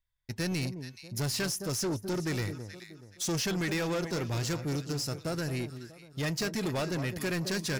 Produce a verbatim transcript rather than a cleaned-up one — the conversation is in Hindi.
त्यांनी जशास तसे उत्तर दिले। सोशल मीडियावर तर भाजप विरुद्ध सत्ताधारी यांच्यातील वाद नेटकऱ्यांच्या